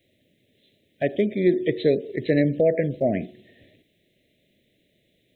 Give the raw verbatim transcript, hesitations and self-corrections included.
I think it's a it's an important point.